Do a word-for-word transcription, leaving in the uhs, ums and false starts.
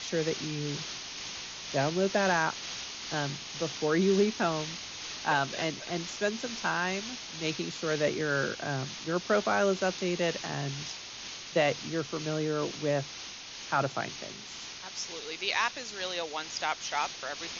sure that you download that app um, before you leave home, um, and and spend some time making sure that your um, your profile is updated and that you're familiar with how to find things. Absolutely. The app is really a one-stop shop for everything